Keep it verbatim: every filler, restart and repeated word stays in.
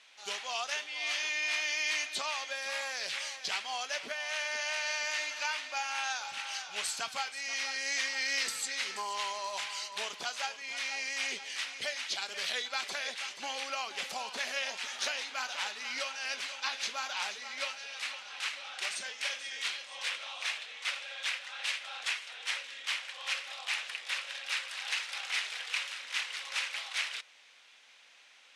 دوباره میتابه جمال پیغمبر مصطفی سیما مرتضوی پیکر به هیبت مولای فاتح خیبر علیون اکبر علیون یا سیدی